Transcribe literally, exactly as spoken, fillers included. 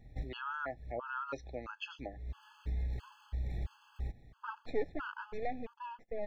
Lleva jabón con la chusma. ¿Qué es la gente?